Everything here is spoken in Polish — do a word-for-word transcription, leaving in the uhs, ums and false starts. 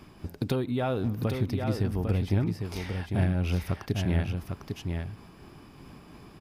To ja właśnie w tej chwili sobie wyobraziłem, że faktycznie, że faktycznie